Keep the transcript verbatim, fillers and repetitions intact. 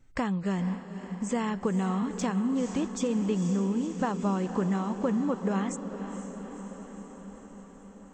Càng gần, da của nó trắng như tuyết trên đỉnh núi và vòi của nó quấn một đóa